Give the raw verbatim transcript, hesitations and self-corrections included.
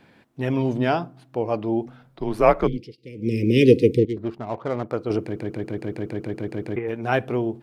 Nemluvňa z pohľadu toho základu, čo štát má mať, a to je protivzdušná ochrana, pretože pri, pri, pri, pri, pri, pri, pri, pri, pri, pri, pri, je najprv